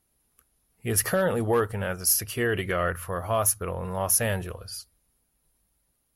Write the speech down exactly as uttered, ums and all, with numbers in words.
He is currently working as a security guard for a hospital in Los Angeles.